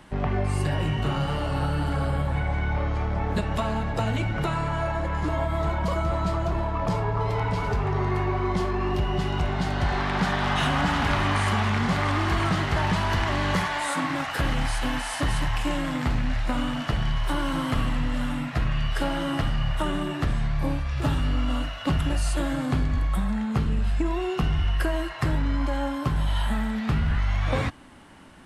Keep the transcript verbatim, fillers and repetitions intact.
Sa iba, napapaligpad mo ako. Hanggang sa mga sumakay sa sasakyan pang alam ka ang upang magpaklasan ang iyong kagandahan.